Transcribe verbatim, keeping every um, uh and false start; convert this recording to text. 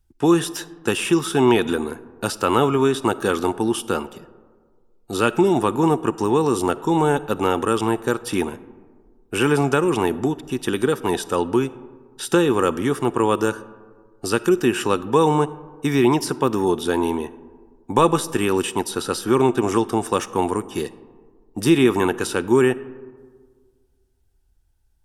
Поезд тащился медленно, останавливаясь на каждом полустанке. За окном вагона проплывала знакомая однообразная картина. Железнодорожные будки, телеграфные столбы, стаи воробьев на проводах, закрытые шлагбаумы и вереница подвод за ними, баба-стрелочница со свернутым желтым флажком в руке, деревня на косогоре,